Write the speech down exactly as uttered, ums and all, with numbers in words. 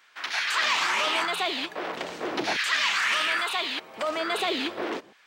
ごめんなさい。ごめんなさい。ごめんなさい。